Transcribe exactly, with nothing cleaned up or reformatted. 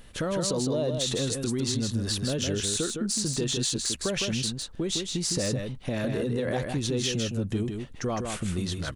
Charles, Charles alleged as the reason of this measure certain seditious expressions which, he said, had, in their accusation of the Duke, dropped from these members.